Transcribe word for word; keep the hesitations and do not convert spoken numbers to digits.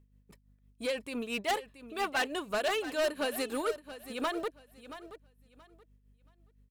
ییٚلہ تم لیڈر مےٚ وننہٕ ورٲے غٲر حٲضر روٗدۍ یمن بہٕ